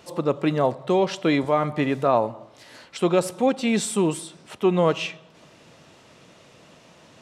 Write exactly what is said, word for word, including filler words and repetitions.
Господа принял то, что и вам передал, что Господь Иисус в ту ночь,